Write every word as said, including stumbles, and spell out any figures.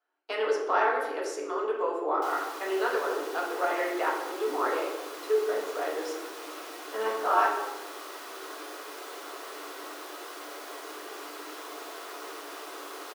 And it was a biography of Simone de Beauvoir and another one of the writer Daphne du Maurier, two French writers. And I thought,